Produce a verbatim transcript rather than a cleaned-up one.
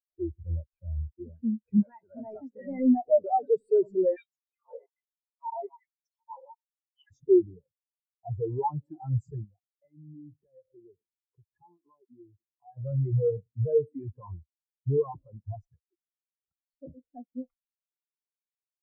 through to the next round. Yeah. Congratulations very much. I just said to Leah, studio as a writer and a singer any day of the week. For talent like you, I have only heard very few times. You are fantastic.